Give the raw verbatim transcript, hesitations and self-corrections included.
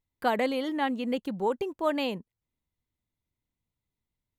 கடலில் நான் இன்னைக்கு போட்டிங் போனேன்.